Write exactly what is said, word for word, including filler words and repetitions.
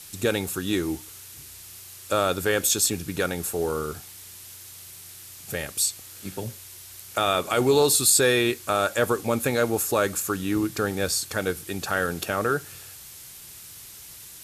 gunning for you. Uh, the Vamps just seem to be gunning for Vamps. People. Uh, I will also say, uh, Everett, one thing I will flag for you during this kind of entire encounter,